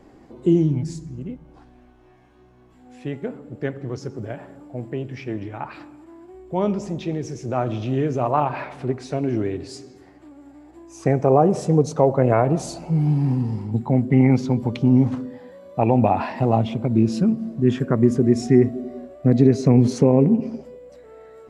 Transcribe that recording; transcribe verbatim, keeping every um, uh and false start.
Inspire. Fica o tempo que você puder, com o peito cheio de ar. Quando sentir necessidade de exalar, flexione os joelhos. Senta lá em cima dos calcanhares e compensa um pouquinho a lombar. Relaxa a cabeça, deixa a cabeça descer na direção do solo.